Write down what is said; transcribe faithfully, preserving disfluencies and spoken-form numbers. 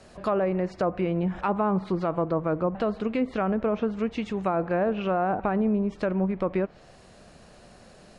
kolejny stopień awansu zawodowego. To z drugiej strony proszę zwrócić uwagę, że pani minister mówi po pierwsze,